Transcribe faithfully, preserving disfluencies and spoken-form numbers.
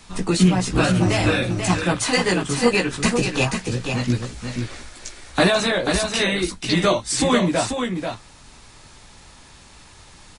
듣고 싶어 하실 것 같은데, 네. 자, 그럼 차례대로 좀 소개를 부탁드릴게요. 부탁드릴게요. 네. 네. 네. 안녕하세요. 안녕하세요. 리더 수호입니다. 수호입니다.